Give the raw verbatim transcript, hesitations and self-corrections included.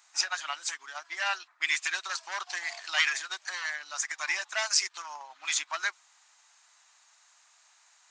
Agencia Nacional de Seguridad Vial, Ministerio de Transporte, la Dirección de eh, la Secretaría de Tránsito Municipal de